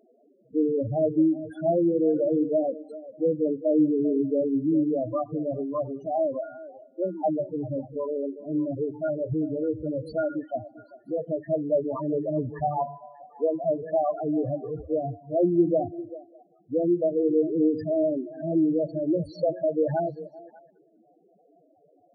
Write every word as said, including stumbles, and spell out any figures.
هذه خير العباد جزا القيم الجوزية رحمه الله تعالى يلعبكم تذكرون أنه كان في دروسنا السابقة يتكلم عن الأذكار، والأذكار أيها الإخوة طيبة ينبغي للإنسان أن يتمسك بهذا